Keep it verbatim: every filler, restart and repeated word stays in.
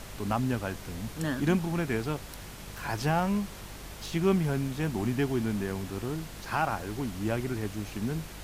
또 남녀 갈등 네. 이런 부분에 대해서 가장 지금 현재 논의되고 있는 내용들을 잘 알고 이야기를 해줄 수 있는